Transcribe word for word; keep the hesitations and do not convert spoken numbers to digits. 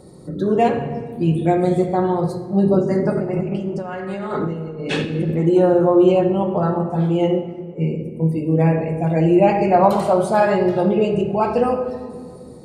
Y realmente estamos muy contentos que en este quinto año de, de este periodo de gobierno podamos también eh, configurar esta realidad que la vamos a usar en el dos mil veinticuatro